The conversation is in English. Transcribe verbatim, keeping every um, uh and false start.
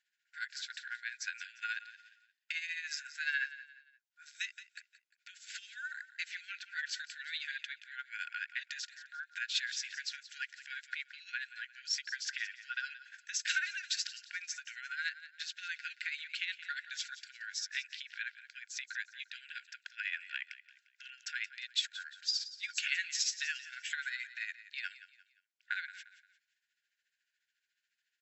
extra tournaments and all that, is that the, before, if you wanted to register a tournament, you had to be part of a, a Discord group that shares secrets with like five people, and like those secrets get let out. This kind of just opens the door to that. Just be like, okay, you can practice for tours and keep it a complete secret. You don't have to play in like little tight niche groups. You can still. I'm sure they, they you know, I don't know.